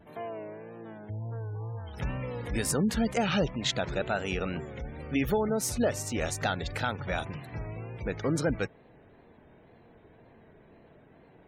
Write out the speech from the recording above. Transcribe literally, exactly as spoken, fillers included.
Gesundheit erhalten statt reparieren. Vivonus lässt Sie erst gar nicht krank werden. Mit unseren Be